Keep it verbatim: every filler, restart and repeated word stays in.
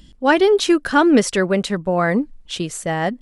"Why didn't you come, Mister Winterbourne?" she said.